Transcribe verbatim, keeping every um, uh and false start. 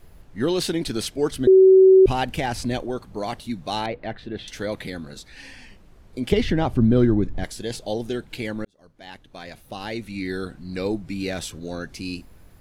You're listening to the Sportsman Podcast Network, brought to you by Exodus Trail Cameras. In case you're not familiar with Exodus, all of their cameras are backed by a five-year, no B S warranty.